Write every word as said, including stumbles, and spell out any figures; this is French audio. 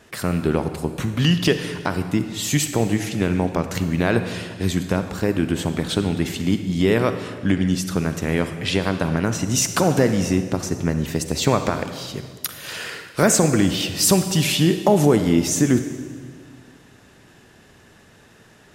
Crainte de l'ordre public, arrêté suspendu finalement par le tribunal. Résultat, près de deux cents personnes ont défilé hier. Le ministre de l'Intérieur, Gérald Darmanin, s'est dit scandalisé par cette manifestation à Paris. Rassembler, sanctifier, envoyer, c'est le